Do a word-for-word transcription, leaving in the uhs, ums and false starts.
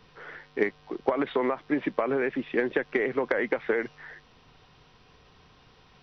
eh, cuáles son las principales deficiencias, qué es lo que hay que hacer